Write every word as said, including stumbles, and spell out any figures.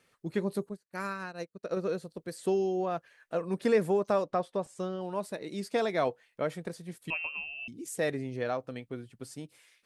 o que aconteceu com esse cara, essa outra pessoa, no que levou tal, tal situação. Nossa, isso que é legal. Eu acho interessante de filme e séries em geral também, coisas do tipo assim.